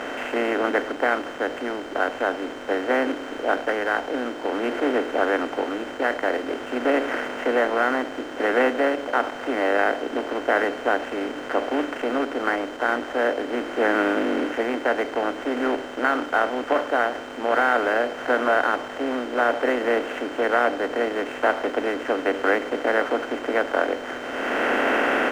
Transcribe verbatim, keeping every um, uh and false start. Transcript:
Eh, onde puteam să fiu așa zis prezent, asta era în comisie, deci avem comisia care decide și regulamentul prevede abținerea, lucru care s-a și făcut și în ultima instanță, zic, în ședința de Consiliu, n-am avut forța morală să mă abțin la treizeci și ceva de treizeci și șapte treizeci și opt de proiecte care au fost câștigătoare.